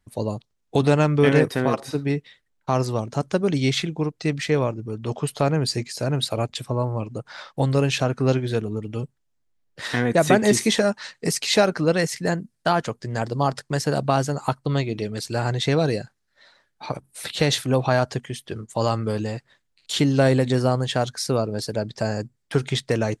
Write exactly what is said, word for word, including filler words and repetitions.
falan. O dönem böyle Evet, evet. farklı bir tarz vardı. Hatta böyle Yeşil Grup diye bir şey vardı böyle. Dokuz tane mi sekiz tane mi sanatçı falan vardı. Onların şarkıları güzel olurdu. Evet, Ya ben eski sekiz. şa- eski şarkıları eskiden daha çok dinlerdim. Artık mesela bazen aklıma geliyor mesela hani şey var ya, ha- Cash Flow Hayata Küstüm falan böyle. Killa ile Ceza'nın şarkısı var mesela, bir tane Turkish Delight